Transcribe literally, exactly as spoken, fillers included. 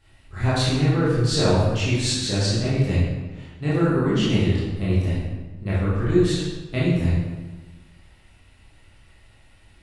Perhaps he never of himself achieved success in anything, never originated anything, never produced anything.